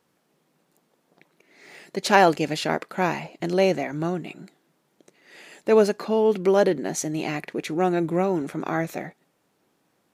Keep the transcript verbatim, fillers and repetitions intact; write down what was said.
The child gave a sharp cry, and lay there moaning. There was a cold-bloodedness in the act which wrung a groan from Arthur.